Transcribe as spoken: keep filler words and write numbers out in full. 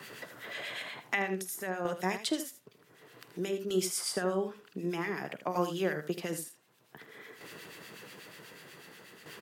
And so that just made me so mad all year because